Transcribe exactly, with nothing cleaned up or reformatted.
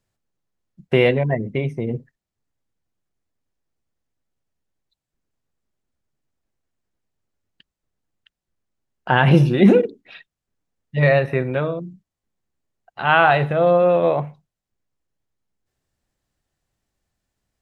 Pídele una difícil. Ay, sí. Yo iba a decir no. Ah, eso.